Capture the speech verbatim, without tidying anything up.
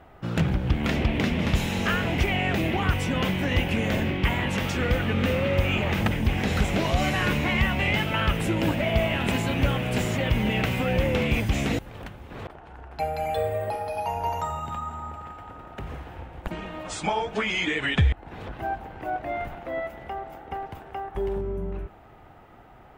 Smoke weed every day.